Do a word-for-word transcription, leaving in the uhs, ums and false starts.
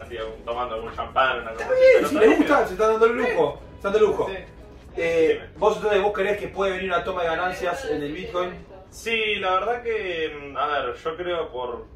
Así, tomando algún champán, una cosa. Está bien, si le gusta, se está dando el lujo. Sí. Se está dando el lujo. Sí. Eh, ¿Vos entonces vos creés que puede venir una toma de ganancias en el Bitcoin? Sí, la verdad que, a ver, yo creo por